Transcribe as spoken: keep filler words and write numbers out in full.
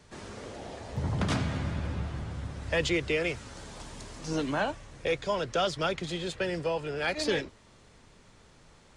How'd you get down here? Does it matter? Yeah, it kind of does, mate, because you've just been involved in an accident.